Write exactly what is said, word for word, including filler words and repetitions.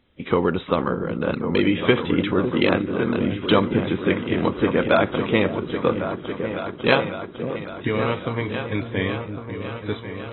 over to summer, and then maybe fifty towards the end, and then jump into sixty once they get back to campus. But, yeah. Do you want to know something insane?